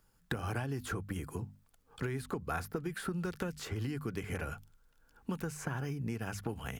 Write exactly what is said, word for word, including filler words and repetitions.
टहराले छोपिएको र यसको वास्तविक सुन्दरता छेलिएको देखेर म त साह्रै निराश पो भएँ।